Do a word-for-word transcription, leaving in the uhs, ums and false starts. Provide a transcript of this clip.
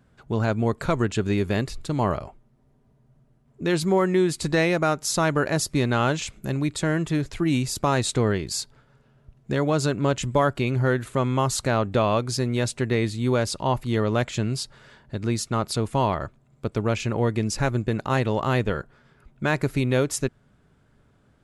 We'll have more coverage of the event tomorrow. There's more news today about cyber espionage, and we turn to three spy stories. There wasn't much barking heard from Moscow dogs in yesterday's U S off-year elections, at least not so far, but the Russian organs haven't been idle either. McAfee notes that